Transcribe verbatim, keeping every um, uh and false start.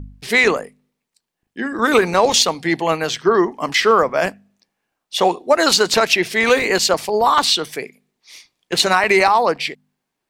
Philae. You really know some people in this group, I'm sure of it. So what is the touchy-feely? It's a philosophy. It's an ideology.